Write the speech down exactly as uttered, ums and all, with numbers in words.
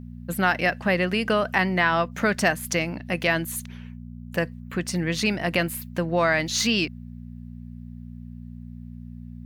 was not yet quite illegal, and now protesting against the Putin regime, against the war. And she